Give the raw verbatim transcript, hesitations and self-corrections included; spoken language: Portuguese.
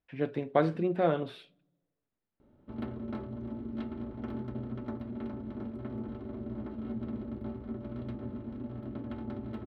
Já tem quase trinta anos.